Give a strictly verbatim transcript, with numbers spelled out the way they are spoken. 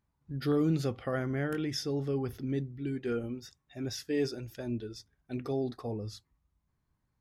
Drones are primarily silver with mid-blue domes, hemispheres and fenders, and gold collars.